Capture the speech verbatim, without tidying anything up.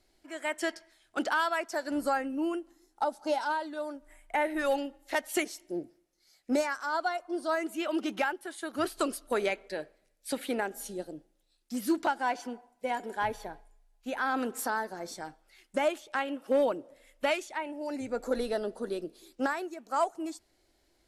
gerettet und Arbeiterinnen sollen nun auf Reallohnerhöhungen verzichten. Mehr arbeiten sollen sie, um gigantische Rüstungsprojekte zu finanzieren. Die Superreichen werden reicher, die Armen zahlreicher. Welch ein Hohn, welch ein Hohn, liebe Kolleginnen und Kollegen. Nein, wir brauchen nicht